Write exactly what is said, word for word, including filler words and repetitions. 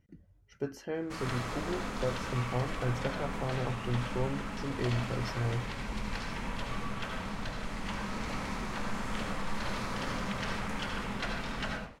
Spitzhelm sowie Kugelkreuz im Horn als Wetterfahne auf dem Turm sind ebenfalls neu.